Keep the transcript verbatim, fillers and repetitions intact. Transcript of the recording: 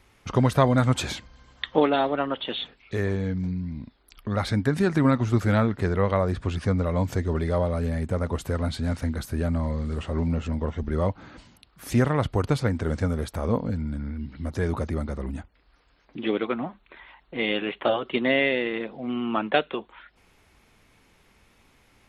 ¿Cómo está? Buenas noches. Hola, buenas noches. Eh, la sentencia del Tribunal Constitucional que deroga la disposición de la LOMCE que obligaba a la Generalitat a costear la enseñanza en castellano de los alumnos en un colegio privado, ¿cierra las puertas a la intervención del Estado en, en materia educativa en Cataluña? Yo creo que no. El Estado tiene un mandato